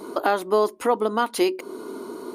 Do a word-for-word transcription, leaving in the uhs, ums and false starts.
as both problematic